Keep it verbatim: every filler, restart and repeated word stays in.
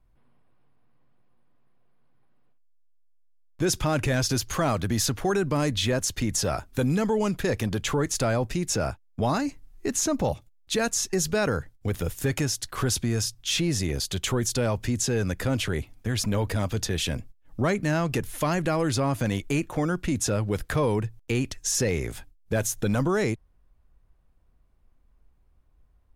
This podcast is proud to be supported by Jets Pizza, the number one pick in Detroit-style pizza. Why? It's simple. Jets is better. With the thickest, crispiest, cheesiest Detroit-style pizza in the country, there's no competition. Right now, get five dollars off any eight-corner pizza with code eight save. That's the number eight.